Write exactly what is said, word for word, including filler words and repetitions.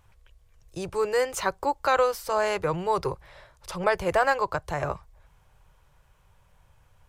이분은 작곡가로서의 면모도 정말 대단한 것 같아요.